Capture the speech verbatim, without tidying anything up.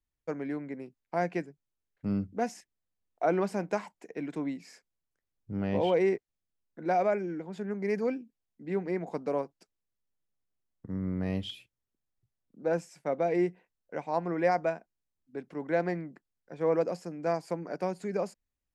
مليون جنيه حاجه كده. مم. بس قال له مثلا تحت الاتوبيس. فهو ماشي. ايه، لا بقى ال خمسة مليون جنيه دول بيهم ايه، مخدرات. ماشي. بس فبقى ايه، راحوا عملوا لعبه بالبروجرامنج، عشان هو الواد اصلا ده عصام طه دسوقي ده اصلا